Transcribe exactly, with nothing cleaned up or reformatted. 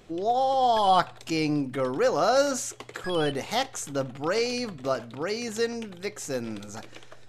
Walking gorillas could hex the brave but brazen vixens.